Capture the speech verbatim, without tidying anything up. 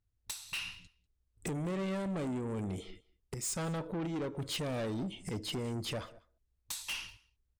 Emmere y'amayuuni esaana kuliira ku caayi ekyenkya.